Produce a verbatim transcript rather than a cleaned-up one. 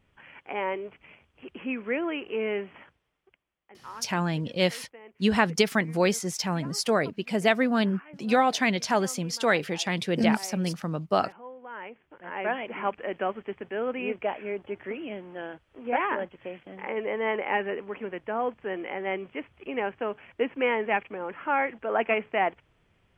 And he, he really is telling if you have different voices telling the story, because everyone, you're all trying to tell the same story if you're trying to adapt something from a book. I've right. helped adults with disabilities. You've got your degree in uh, yeah. special education. And and then as a, working with adults, and, and then just, you know, so this man is after my own heart. But like I said,